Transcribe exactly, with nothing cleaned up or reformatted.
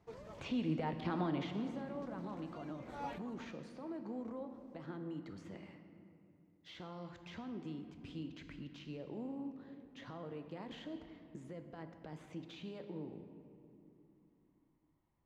تیری در کمانش میذاره و رها میکنه و گوش و سم گور رو به هم میدوزه. شاه چون دید پیچ پیچی او، چاره‌گر شد ز بد بسیچی او.